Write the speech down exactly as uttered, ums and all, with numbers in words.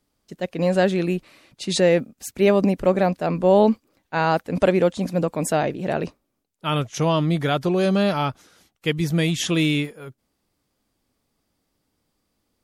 také nezažili. Čiže sprievodný program tam bol a ten prvý ročník sme dokonca aj vyhrali. Áno, čo vám my gratulujeme a keby sme išli